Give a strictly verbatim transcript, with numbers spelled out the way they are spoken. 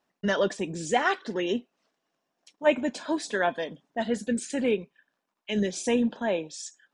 that looks exactly like the toaster oven that has been sitting in the same place